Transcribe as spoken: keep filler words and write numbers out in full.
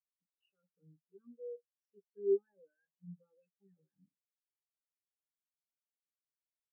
Shotton's younger sister Lyra and brother Cameron.